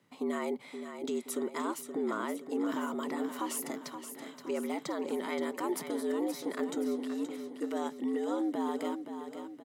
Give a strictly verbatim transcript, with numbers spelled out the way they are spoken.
hinein, die zum ersten Mal im Ramadan fastet. Wir blättern in einer ganz persönlichen Anthologie über Nürnberger